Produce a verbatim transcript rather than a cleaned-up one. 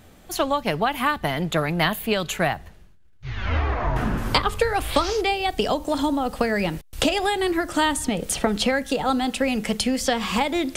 Let's look at what happened during that field trip. After a fun day at the Oklahoma Aquarium, Kaylin and her classmates from Cherokee Elementary in Catoosa headed